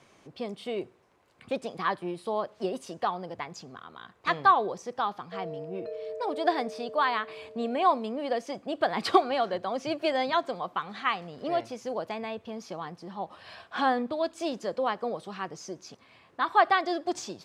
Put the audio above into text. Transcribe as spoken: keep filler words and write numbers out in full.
片去去警察局说也一起告那个单亲妈妈，他告我是告妨害名誉，嗯、那我觉得很奇怪啊，你没有名誉的事，你本来就没有的东西，别人要怎么妨害你？因为其实我在那一篇写完之后，很多记者都来跟我说他的事情。然后后来当然就是不起